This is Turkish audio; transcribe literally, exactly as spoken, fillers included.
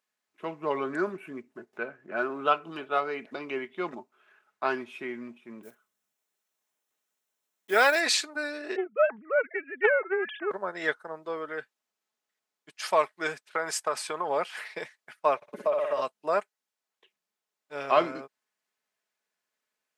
Çok zorlanıyor musun gitmekte? Yani uzak bir mesafeye gitmen gerekiyor mu? Aynı şehrin içinde. Yani şimdi ben merkezi bir yerde yaşıyorum. Hani yakınımda böyle üç farklı tren istasyonu var. farklı farklı hatlar. Ee, Abi